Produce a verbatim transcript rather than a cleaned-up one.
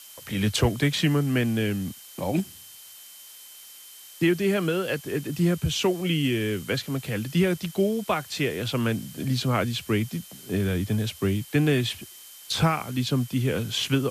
at blive lidt tungt, ikke Simon? Men øh, no. det er jo det her med, at, at de her personlige, øh, hvad skal man kalde det, de her de gode bakterier, som man ligesom har i spray, de, eller i den her spray, den øh, tager ligesom de her sved